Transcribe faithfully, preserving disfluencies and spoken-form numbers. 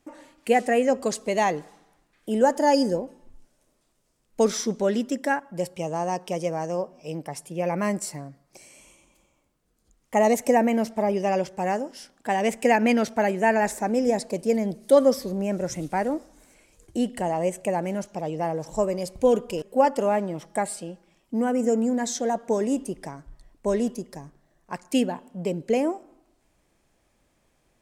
que ha traído Cospedal, y lo ha traído por su política despiadada que ha llevado en Castilla-La Mancha. Cada vez queda menos para ayudar a los parados, cada vez queda menos para ayudar a las familias que tienen todos sus miembros en paro y cada vez queda menos para ayudar a los jóvenes, porque cuatro años casi no ha habido ni una sola política, política activa de empleo